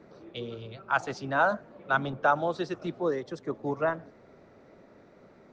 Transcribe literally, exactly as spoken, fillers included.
eh, asesinada. Lamentamos ese tipo de hechos que ocurran